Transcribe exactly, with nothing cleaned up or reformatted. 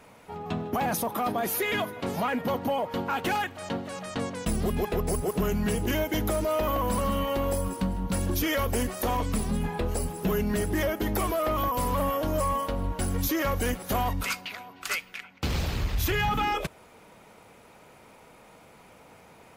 Why so come I see you, man popo again. When me baby come on, she a big talk. When me baby come on, she a big talk. She a